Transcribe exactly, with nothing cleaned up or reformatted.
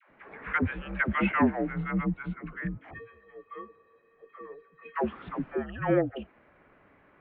Du fait des unités peu chères, genre des Z F D Sentry, parce que ça prend mille ans à construire.